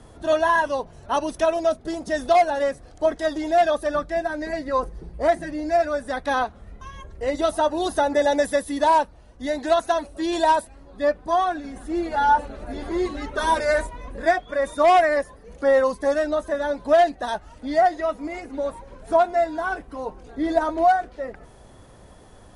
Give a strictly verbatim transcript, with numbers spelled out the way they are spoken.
otro lado a buscar unos pinches dólares porque el dinero se lo quedan ellos. Ese dinero es de acá. Ellos abusan de la necesidad y engrosan filas de policías y militares represores, pero ustedes no se dan cuenta y ellos mismos son el narco y la muerte.